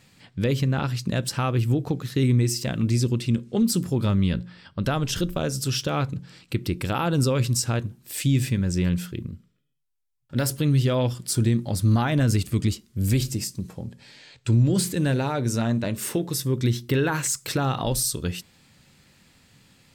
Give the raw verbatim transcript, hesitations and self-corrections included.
welche Nachrichten-Apps habe ich, wo gucke ich regelmäßig ein, und diese Routine umzuprogrammieren und damit schrittweise zu starten, gibt dir gerade in solchen Zeiten viel, viel mehr Seelenfrieden. Und das bringt mich auch zu dem aus meiner Sicht wirklich wichtigsten Punkt. Du musst in der Lage sein, deinen Fokus wirklich glasklar auszurichten.